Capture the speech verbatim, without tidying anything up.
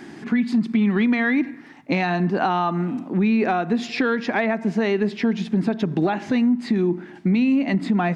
preached since being remarried, and um, we uh, this church, I have to say, this church has been such a blessing to me and to my